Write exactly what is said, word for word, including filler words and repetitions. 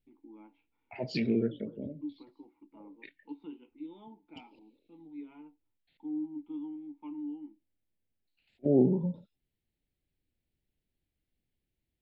cinco lugares. cinco lugares, super confortável. Ou seja, ele é um carro familiar com um motor de um Fórmula um. Uh.